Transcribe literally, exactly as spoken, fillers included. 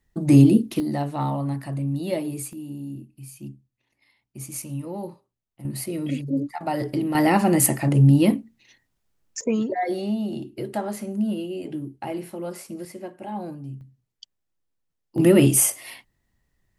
dele, que ele dava aula na academia, e esse, esse, esse senhor, eu não sei hoje, ele, Uhum. trabalha, ele malhava nessa academia, e Sim. aí eu tava sem dinheiro, aí ele falou assim, você vai pra onde? O meu ex.